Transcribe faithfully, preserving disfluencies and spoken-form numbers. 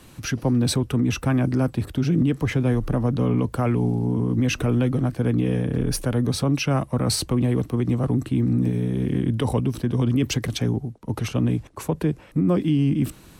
Przypomnę, są to mieszkania dla tych, którzy nie posiadają prawa do lokalu mieszkalnego na terenie Starego Sącza oraz spełniają odpowiednie warunki dochodów. Te dochody nie przekraczają określonej kwoty. No i, i